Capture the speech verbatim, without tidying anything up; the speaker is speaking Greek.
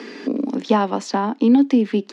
διάβασα είναι ότι η Βίκη